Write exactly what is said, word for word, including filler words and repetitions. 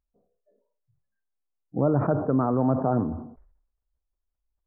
ولا حتى معلومات عامة.